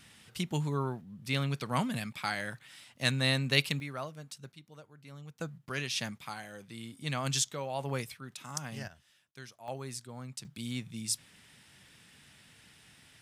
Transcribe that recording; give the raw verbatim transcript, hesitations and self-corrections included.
people who are dealing with the Roman Empire, and then they can be relevant to the people that were dealing with the British Empire, the you know, and just go all the way through time. Yeah. There's always going to be these